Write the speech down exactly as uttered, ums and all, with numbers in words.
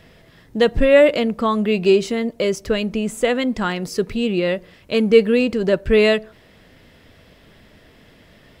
The prayer in congregation is twenty-seven times superior in degree to the prayer